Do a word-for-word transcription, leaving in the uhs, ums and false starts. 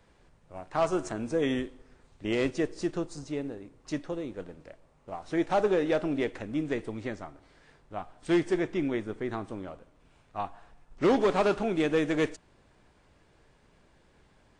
是吧？它是存在于连接接头之间的接头的一个韧带，是吧？所以它这个压痛点肯定在中线上的，是吧？所以这个定位是非常重要的，啊，如果它的痛点在这个